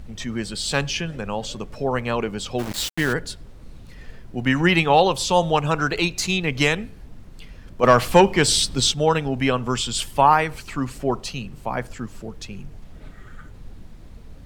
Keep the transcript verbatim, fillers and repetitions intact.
to his ascension, then also the pouring out of his Holy Spirit. We'll be reading all of Psalm one hundred eighteen again, but our focus this morning will be on verses five through fourteen. five through fourteen.